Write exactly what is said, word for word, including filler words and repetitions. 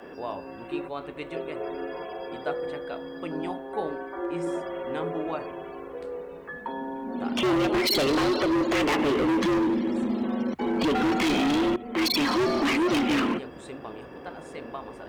Wow, mungkin korang terkejut kan? Itu aku cakap penyokong is number one. Khi bác sĩ báo tin ta đã bị ung thư thì có thể ta sẽ hốt hoảng và gào. Yang aku sembang, yang aku tak nak sembang masalah